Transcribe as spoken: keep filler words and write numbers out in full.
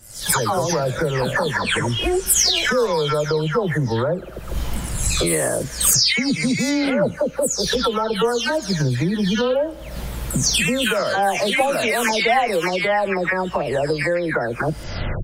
Hey, I'm gonna tell you something. You ain't got those young people, right? Yeah. There's a lot of black Mexicans, dude. Did you know that? These are, uh, especially, oh my dad, my dad and my grandpa, yeah, they're very dark, huh?